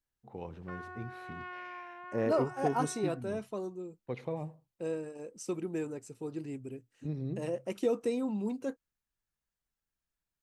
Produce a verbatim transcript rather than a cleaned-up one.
concordo, mas enfim. É, Não, eu é, tô assim, até gostando. falando Pode falar. é, sobre o meu, né, que você falou de Libra. Uhum. É, é que eu tenho muita